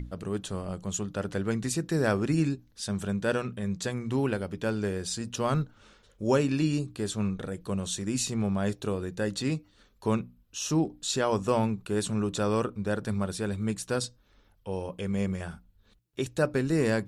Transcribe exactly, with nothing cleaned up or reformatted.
Aprovecho a consultarte. El veintisiete de abril se enfrentaron en Chengdu, la capital de Sichuan, Wei Li, que es un reconocidísimo maestro de Tai Chi, con Xu Xiaodong, que es un luchador de artes marciales mixtas o M M A. Esta pelea,